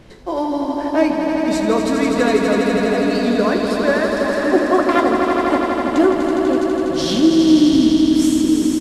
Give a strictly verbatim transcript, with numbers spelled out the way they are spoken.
Oh, hey, it's lottery day, David. He likes that. Oh, oh, Alan, don't forget G.